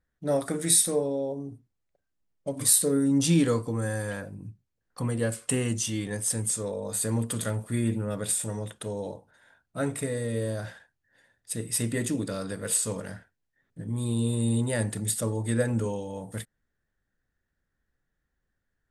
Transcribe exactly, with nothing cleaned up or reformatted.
No, che ho visto, ho visto in giro come, come ti atteggi, nel senso sei molto tranquillo, una persona molto... anche sei, sei piaciuta dalle persone. Mi, niente, mi stavo chiedendo